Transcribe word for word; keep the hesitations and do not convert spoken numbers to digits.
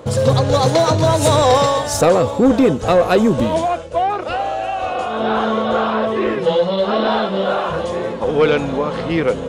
Allah, Allah, Allah, Allah. Salahuddin Al-Ayyubi. Awalan wa akhiran.